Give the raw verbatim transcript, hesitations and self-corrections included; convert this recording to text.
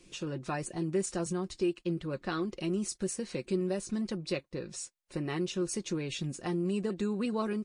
financial advice, and this does not take into account any specific investment objectives, financial situations, and neither do we warrant